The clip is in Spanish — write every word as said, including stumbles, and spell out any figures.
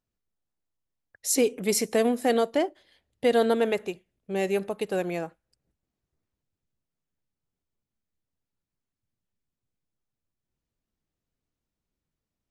Sí, visité un cenote, pero no me metí. Me dio un poquito de miedo.